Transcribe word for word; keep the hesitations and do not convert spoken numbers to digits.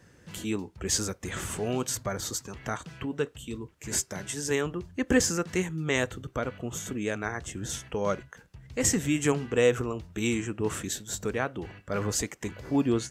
Aquilo precisa ter fontes para sustentar tudo aquilo que está dizendo e precisa ter método para construir a narrativa histórica. Esse vídeo é um breve lampejo do ofício do historiador, para você que tem curiosidade